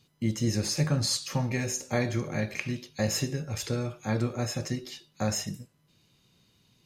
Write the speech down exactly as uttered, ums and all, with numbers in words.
It is the second strongest hydroalkylic acid after hydroastatic acid.